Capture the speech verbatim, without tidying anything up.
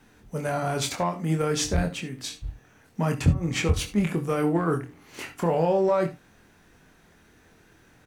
when thou hast taught me thy statutes. My tongue shall speak of thy word, for all thy